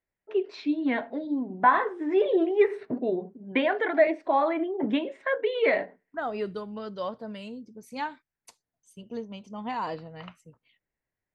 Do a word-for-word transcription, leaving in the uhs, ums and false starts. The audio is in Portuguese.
Que tinha um basilisco dentro da escola e ninguém sabia. Não, e o Dumbledore também, tipo assim, ah, simplesmente não reage, né? Assim,